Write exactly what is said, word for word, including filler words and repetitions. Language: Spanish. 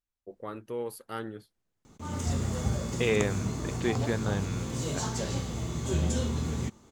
¿O cuántos años? Eh, Estoy estudiando en